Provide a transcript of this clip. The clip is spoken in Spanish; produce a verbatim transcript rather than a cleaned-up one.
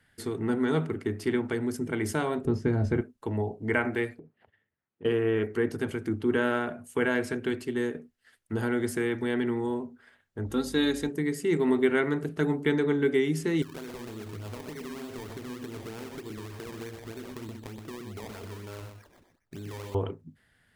Eso no es menor porque Chile es un país muy centralizado, entonces hacer como grandes eh, proyectos de infraestructura fuera del centro de Chile no es algo que se ve muy a menudo. Entonces siento que sí, como que realmente está cumpliendo con lo que dice y está logrando cosas. Aparte que tiene una aprobación muy relevante, por lo que tengo que ver con los países en boga, con la- lo-